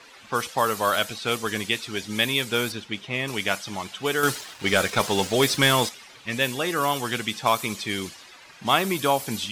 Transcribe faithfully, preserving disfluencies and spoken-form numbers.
first part of our episode. We're going to get to as many of those as we can. We got some on Twitter. We got a couple of voicemails. And then later on, we're going to be talking to Miami Dolphins